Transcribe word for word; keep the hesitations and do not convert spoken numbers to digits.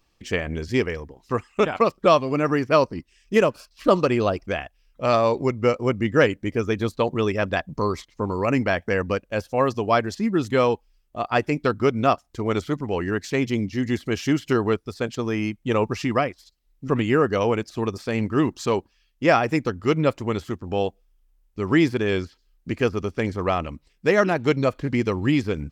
Chan, is he available for, yeah. for Nava whenever he's healthy? You know, somebody like that uh, would be, would be great because they just don't really have that burst from a running back there. But as far as the wide receivers go, uh, I think they're good enough to win a Super Bowl. You're exchanging Juju Smith-Schuster with essentially, you know, Rashee Rice from a year ago, and it's sort of the same group. So, yeah, I think they're good enough to win a Super Bowl. The reason is because of the things around them. They are not good enough to be the reason